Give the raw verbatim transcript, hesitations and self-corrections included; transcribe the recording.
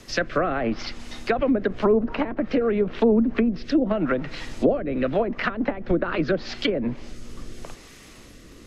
Surprise. Government-approved cafeteria food feeds two hundred. Warning, avoid contact with eyes or skin.